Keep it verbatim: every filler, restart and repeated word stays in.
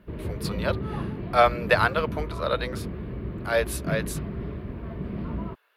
funktioniert. Ähm, der andere Punkt ist allerdings, als, als